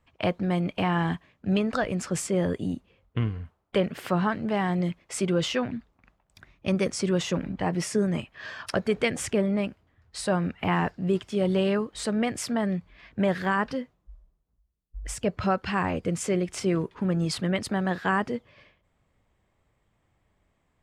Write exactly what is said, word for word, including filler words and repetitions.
at man er mindre interesseret i mm. den forhåndværende situation, end den situation, der er ved siden af. Og det er den skelning, som er vigtig at lave. Så mens man med rette skal påpege den selektive humanisme, mens man med rette